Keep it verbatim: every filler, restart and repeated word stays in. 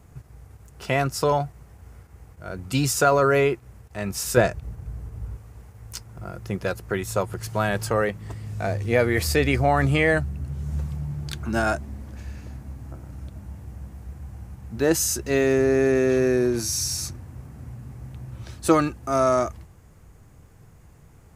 cancel, uh, decelerate, and set. Uh, I think that's pretty self-explanatory. Uh, you have your city horn here. Uh, this is so uh,